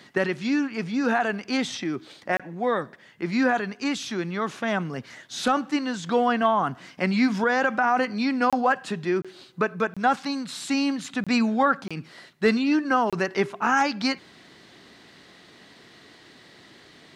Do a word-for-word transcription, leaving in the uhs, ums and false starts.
That if you, if you had an issue at work, if you had an issue in your family, something is going on and you've read about it and you know what to do, but, but nothing seems to be working, then you know that if I get